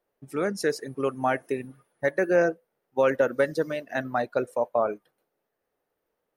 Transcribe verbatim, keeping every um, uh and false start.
Influences include Martin Heidegger, Walter Benjamin and Michel Foucault.